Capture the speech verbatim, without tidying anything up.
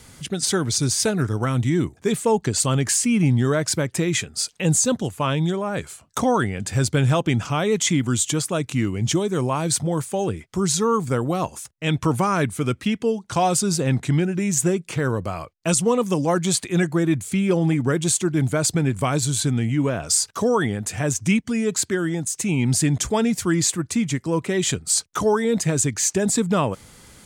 Management services centered around you. They focus on exceeding your expectations and simplifying your life. Corient has been helping high achievers just like you enjoy their lives more fully, preserve their wealth, and provide for the people, causes, and communities they care about. As one of the largest integrated fee-only registered investment advisors in the U S, Corient has deeply experienced teams in twenty-three strategic locations. Corient has extensive knowledge